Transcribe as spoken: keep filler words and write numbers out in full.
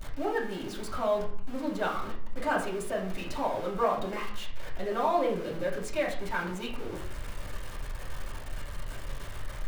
One of these was called Little John, because he was seven feet tall and broad to match, and in all England there could scarce be found his equal.